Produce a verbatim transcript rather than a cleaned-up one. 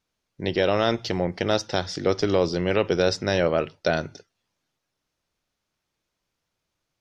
نگرانند که ممکن است تحصیلات لازمه را به دست نیاورند